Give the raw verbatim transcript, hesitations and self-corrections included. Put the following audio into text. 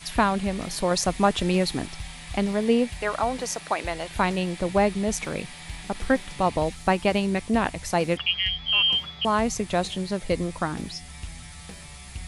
found him a source of much amusement, and relieved their own disappointment at finding the W E G mystery a pricked bubble by getting McNutt excited by suggestions of hidden crimes.